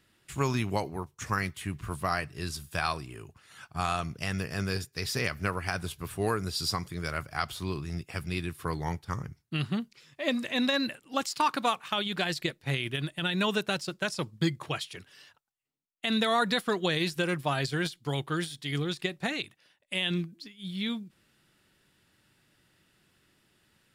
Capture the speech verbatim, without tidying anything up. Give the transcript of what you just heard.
really what we're trying to provide is value. Um, and the, and the, they say, I've never had this before, and this is something that I've absolutely have needed for a long time. Mm-hmm. And and then let's talk about how you guys get paid. And and I know that that's a, that's a big question. And there are different ways that advisors, brokers, dealers get paid. And you